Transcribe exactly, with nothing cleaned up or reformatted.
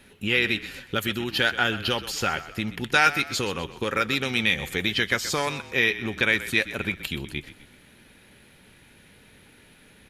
Ieri la fiducia al Jobs Act. Imputati sono Corradino Mineo, Felice Casson e Lucrezia Ricchiuti.